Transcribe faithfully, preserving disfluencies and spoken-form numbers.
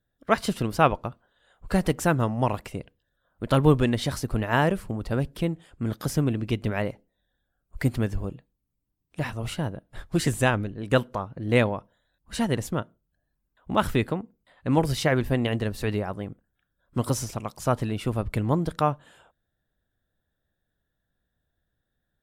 رحت شفت المسابقة وكانت أقسامها مرة كثير، ويطالبون بأن الشخص يكون عارف ومتمكن من القسم اللي بيقدم عليه. وكنت مذهول. لحظة، وش هذا؟ وش الزامل، القلطة، الليوة، وش هذه الأسماء؟ وما أخفيكم المرض الشعبي الفني عندنا بالسعودية عظيم، من قصص الرقصات اللي نشوفها بكل منطقة